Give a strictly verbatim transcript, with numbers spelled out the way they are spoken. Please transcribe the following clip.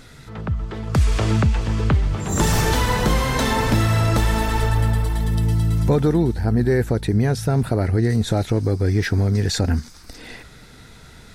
با درود، حمید فاطمی هستم. خبرهای این ساعت را به آگاهی شما میرسانم.